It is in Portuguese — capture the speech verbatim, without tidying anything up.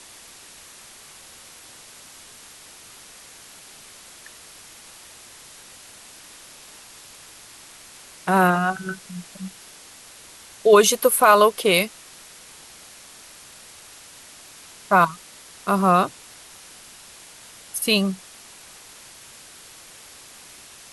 Ah, hoje tu fala o quê? Tá. Aham. Sim.